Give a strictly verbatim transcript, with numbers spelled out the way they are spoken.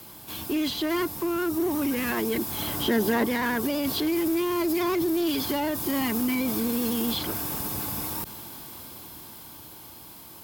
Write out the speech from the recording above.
І ще погуляєм, ще заря вечірня, як з місяцем не зійшла.